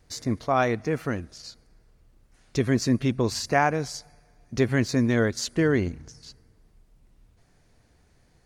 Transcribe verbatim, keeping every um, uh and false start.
imply a difference. Difference in people's status, difference in their experience.